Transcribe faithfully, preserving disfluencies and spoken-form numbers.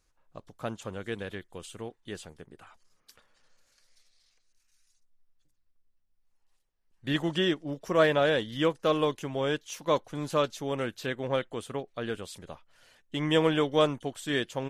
북한 전역에 내릴 것으로 예상됩니다. 미국이 우크라이나에 이억 달러 규모의 추가 군사 지원을 제공할 것으로 알려졌습니다. 익명을 요구한 복수의 정,